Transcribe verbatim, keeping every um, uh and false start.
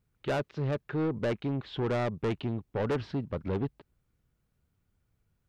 کیا ژٕ ہیکِہ کھہ بیکنگ سوڈا بیکنگ پاؤڈر سۭتۍ بدلٲوِتھ؟